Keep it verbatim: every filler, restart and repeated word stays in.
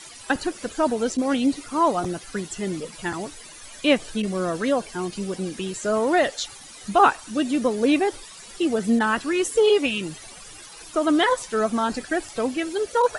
I took the trouble this morning to call on the pretended Count. If he were a real Count, he wouldn't be so rich. But, would you believe it? He was not receiving. So the master of Monte Cristo gives himself